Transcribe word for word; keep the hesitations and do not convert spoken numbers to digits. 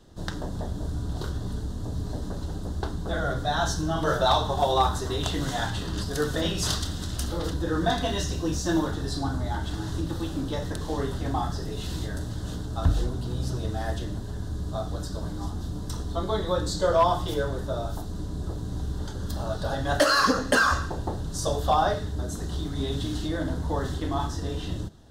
There are a vast number of alcohol oxidation reactions that are based, or that are mechanistically similar to this one reaction. I think if we can get the Corey-Kim oxidation here, uh, then we can easily imagine uh, what's going on. So I'm going to go ahead and start off here with a, a dimethyl sulfide. That's the key reagent here, and a Corey-Kim oxidation.